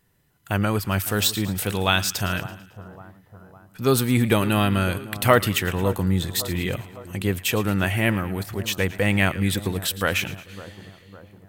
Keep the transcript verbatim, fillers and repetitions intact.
I met with my first student for the last time. For those of you who don't know, I'm a guitar teacher at a local music studio. I give children the hammer with which they bang out musical expression.